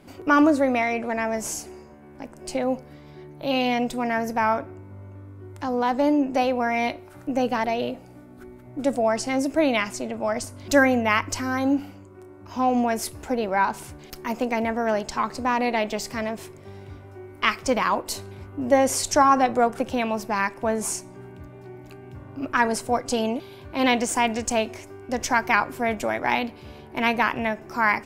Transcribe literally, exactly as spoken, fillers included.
Mom was remarried when I was like two, and when I was about eleven, they were they got a divorce, and it was a pretty nasty divorce. During that time, home was pretty rough. I think I never really talked about it. I just kind of acted out. The straw that broke the camel's back was I was fourteen, and I decided to take the truck out for a joyride, and I got in a car accident.